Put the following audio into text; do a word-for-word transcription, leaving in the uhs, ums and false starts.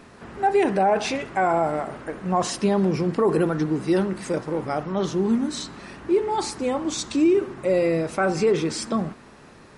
Na verdade, a, nós temos um programa de governo que foi aprovado nas urnas e nós temos que é, fazer a gestão.